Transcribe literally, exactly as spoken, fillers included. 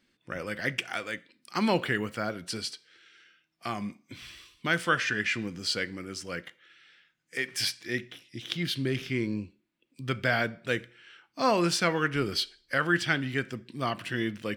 right? Like I, I like I'm okay with that. It's just um, my frustration with the segment is like it just it it keeps making the bad like oh this is how we're gonna do this every time you get the, the opportunity to like